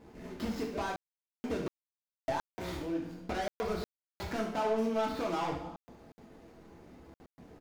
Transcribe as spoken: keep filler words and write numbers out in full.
que se paga trinta reais para ela cantar o hino nacional.